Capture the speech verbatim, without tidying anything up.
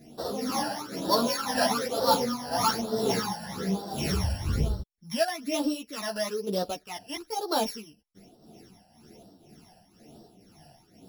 Jelajahi cara baru mendapatkan informasi.